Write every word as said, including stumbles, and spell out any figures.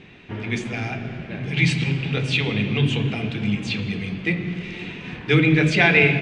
di questa ristrutturazione, non soltanto edilizia ovviamente. Devo ringraziare